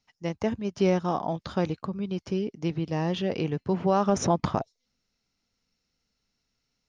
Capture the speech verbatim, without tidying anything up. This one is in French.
d'intermédiaire entre les communautés des villages et le pouvoir central.